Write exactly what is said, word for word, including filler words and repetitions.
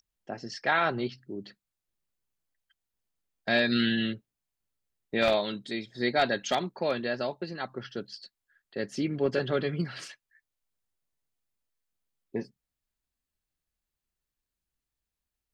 Das ist gar nicht gut. Ähm, ja, und ich sehe gerade, der Trump-Coin, der ist auch ein bisschen abgestürzt. Der hat sieben Prozent heute minus. Ist,